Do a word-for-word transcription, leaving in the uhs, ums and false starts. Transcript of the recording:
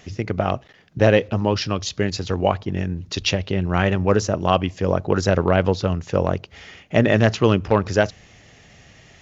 You think about that emotional experience as they're walking in to check in, right? And what does that lobby feel like? What does that arrival zone feel like? And and that's really important because that's